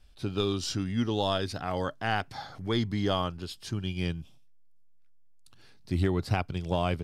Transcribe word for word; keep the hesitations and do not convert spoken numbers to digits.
to those who utilize our app way beyond just tuning in to hear what's happening live